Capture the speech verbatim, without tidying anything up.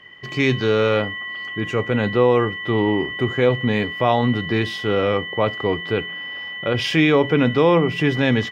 Kid uh, which opened a door to to help me found this uh, quadcopter. Uh, she opened a door. His name is